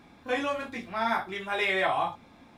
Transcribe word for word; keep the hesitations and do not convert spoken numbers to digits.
เฮ้ยโรแมนติกมากริมทะเลเลยเหรอ